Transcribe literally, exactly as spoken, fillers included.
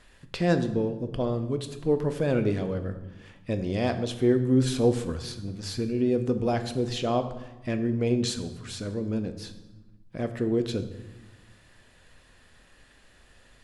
tangible upon which to pour profanity, however, and the atmosphere grew sulphurous in the vicinity of the blacksmith shop and remained so for several minutes, after which a